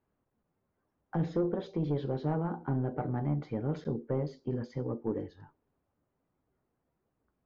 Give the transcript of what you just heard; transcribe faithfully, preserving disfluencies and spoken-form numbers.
El seu prestigi es basava en la permanència del seu pes i la seua puresa.